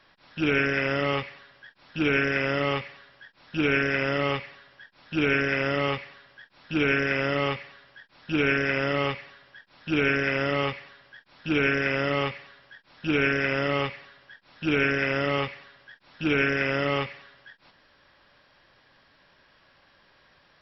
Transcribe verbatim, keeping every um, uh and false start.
Yeah, yeah, yeah, yeah, yeah, yeah, yeah, yeah, yeah, yeah, yeah.